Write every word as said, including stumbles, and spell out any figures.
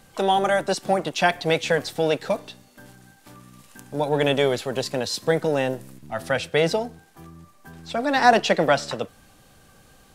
Thermometer at this point to check to make sure it's fully cooked. And what we're gonna do is we're just gonna sprinkle in our fresh basil. So I'm gonna add a chicken breast to the